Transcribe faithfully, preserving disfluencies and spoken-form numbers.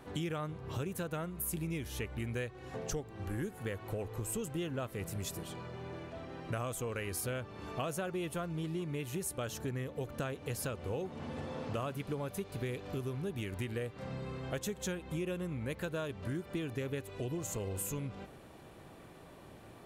İran haritadan silinir şeklinde çok büyük ve korkusuz bir laf etmiştir. Daha sonra ise Azerbaycan Milli Meclis Başkanı Oktay Esadov, daha diplomatik ve ılımlı bir dille, açıkça İran'ın ne kadar büyük bir devlet olursa olsun